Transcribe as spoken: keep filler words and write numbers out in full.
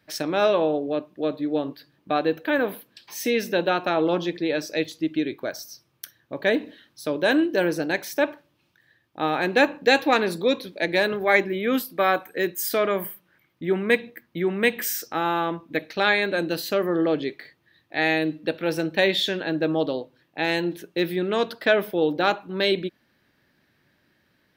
X M L or what, what you want, but it kind of sees the data logically as H T T P requests. Okay, so then there is a next step, uh, and that that one is good, again widely used, but it's sort of you mix you mix um, the client and the server logic and the presentation and the model, and if you're not careful, that may be